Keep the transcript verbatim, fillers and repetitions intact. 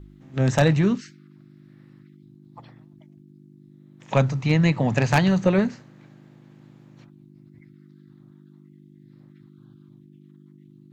¿Dónde sale Juice? ¿Cuánto tiene? ¿Como tres años tal vez?